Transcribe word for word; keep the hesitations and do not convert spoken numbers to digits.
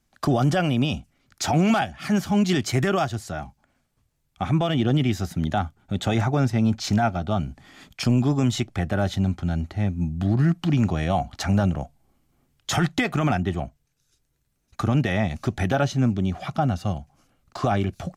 그 원장님이 정말 한 성질 제대로 하셨어요. 한 번은 이런 일이 있었습니다. 저희 학원생이 지나가던 중국 음식 배달하시는 분한테 물을 뿌린 거예요. 장난으로. 절대 그러면 안 되죠. 그런데 그 배달하시는 분이 화가 나서 그 아이를 폭